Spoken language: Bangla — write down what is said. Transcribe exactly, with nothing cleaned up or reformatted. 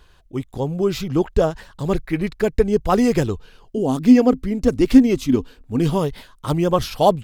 ওই কমবয়সী লোকটা আমার ক্রেডিট কার্ডটা নিয়ে পালিয়ে গেল। ও আগেই আমার পিনটা দেখে নিয়েছিল। মনে হয় আমি আমার সব